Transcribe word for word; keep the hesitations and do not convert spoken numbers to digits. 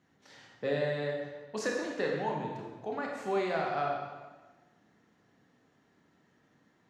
É, você tem um termômetro? Como é que foi a... a...